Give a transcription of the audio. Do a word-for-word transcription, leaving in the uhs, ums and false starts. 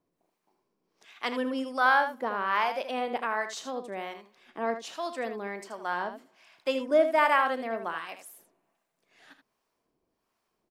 And when we love God and our children, and our children learn to love, they live that out in their lives.